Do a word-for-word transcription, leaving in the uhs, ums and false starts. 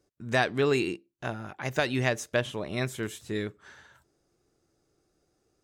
that really uh, I thought you had special answers to.